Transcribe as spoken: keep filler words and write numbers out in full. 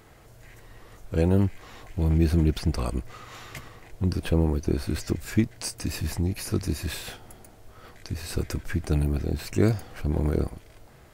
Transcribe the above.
Rennen, aber wir am liebsten traben. Und jetzt schauen wir mal, das ist topfit, das ist nichts da, das ist, das ist ein topfit, dann nehmen wir das gleich. Schauen wir mal,